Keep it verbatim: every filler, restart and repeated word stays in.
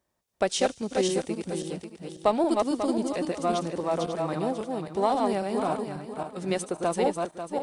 Подчеркнутые из этой книги помогут выполнить этот важный поворотный маневр плавно и аккуратно, вместо того,